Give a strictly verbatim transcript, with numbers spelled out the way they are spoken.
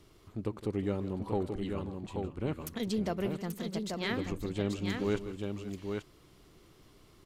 Doktor Joanną Hołb i Joanną Dzień dobry. Dzień dobry, witam serdecznie. Dobrze powiedziałem, że nie było jeszcze.